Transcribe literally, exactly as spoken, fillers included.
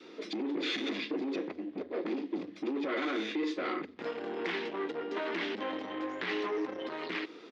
Muchas ganas de fiesta.